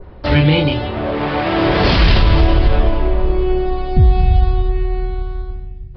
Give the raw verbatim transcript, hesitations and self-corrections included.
remaining.